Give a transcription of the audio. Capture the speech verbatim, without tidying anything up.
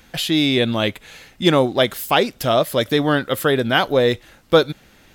and like, you know, like fight tough. Like they weren't afraid in that way, but